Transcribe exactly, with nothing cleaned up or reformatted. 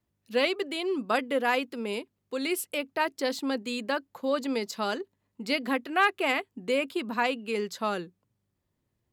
रवि दिन बड्ड रातिमे पुलिस एकटा चश्मदीदक खोजमे छल जे घटनाकेँ देखि भागि गेल छल।